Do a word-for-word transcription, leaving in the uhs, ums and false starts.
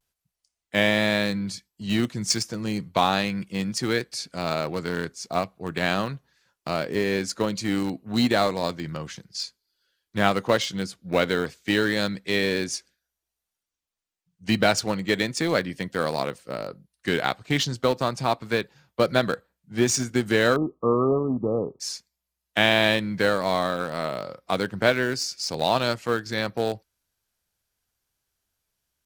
and you consistently buying into it, uh, whether it's up or down, uh, is going to weed out a lot of the emotions. Now, the question is whether Ethereum is the best one to get into. I do think there are a lot of uh, good applications built on top of it. But remember, this is the very early days. And there are uh, other competitors, Solana, for example,